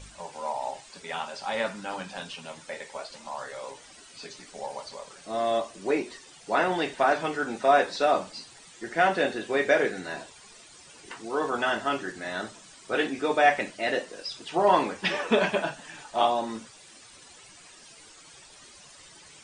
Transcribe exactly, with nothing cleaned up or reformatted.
overall, to be honest. I have no intention of beta questing Mario sixty-four whatsoever. Uh, wait. Why only five hundred five subs? Your content is way better than that. We're over nine hundred, man. Why didn't you go back and edit this? What's wrong with you? um...